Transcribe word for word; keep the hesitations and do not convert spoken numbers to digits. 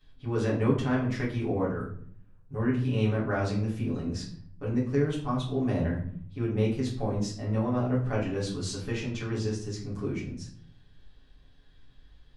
He was at no time a tricky orator, nor did he aim at rousing the feelings, but in the clearest possible manner he would make his points, and no amount of prejudice was sufficient to resist his conclusions.